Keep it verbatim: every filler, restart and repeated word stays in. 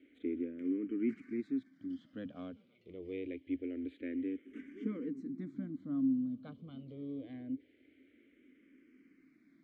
area. We want to reach places to spread art in a way like people understand it. Sure, it's different from Kathmandu and